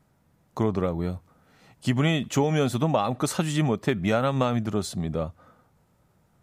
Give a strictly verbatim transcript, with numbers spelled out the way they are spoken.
그러더라고요. 기분이 좋으면서도 마음껏 사주지 못해 미안한 마음이 들었습니다.